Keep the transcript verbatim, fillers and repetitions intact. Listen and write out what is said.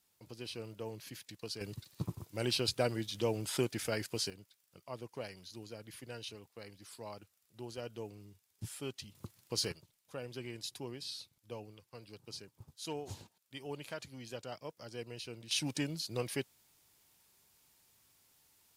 possession down fifty percent, malicious damage down thirty-five percent, and other crimes, those are the financial crimes, the fraud, those are down thirty percent. Crimes against tourists down one hundred percent. So the only categories that are up, as I mentioned, the shootings, non-fatal